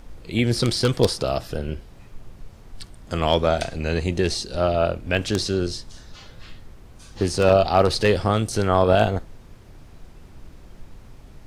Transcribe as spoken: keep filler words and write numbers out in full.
even some simple stuff and and all that. And then he just uh, mentions his his uh, out-of-state hunts and all that.